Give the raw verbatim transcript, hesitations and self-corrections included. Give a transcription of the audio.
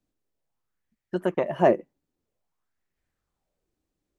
ちょっとだけ、はい。